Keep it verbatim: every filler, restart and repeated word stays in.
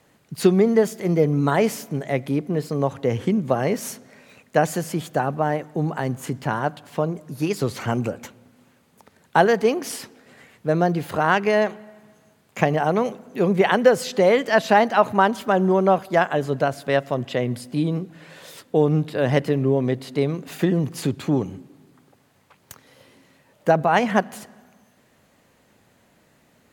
zumindest in den meisten Ergebnissen noch der Hinweis, dass es sich dabei um ein Zitat von Jesus handelt. Allerdings, wenn man die Frage, keine Ahnung, irgendwie anders stellt, erscheint auch manchmal nur noch, ja, also das wäre von James Dean und äh, hätte nur mit dem Film zu tun. Dabei hat